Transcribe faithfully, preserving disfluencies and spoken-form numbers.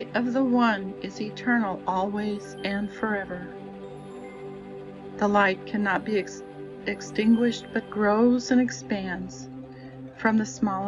of the One is eternal always and forever. The light cannot be ex extinguished but grows and expands from the smallest